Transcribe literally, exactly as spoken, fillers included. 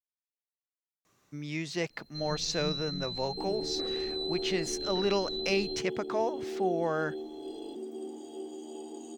Music more so than the vocals, which is a little atypical for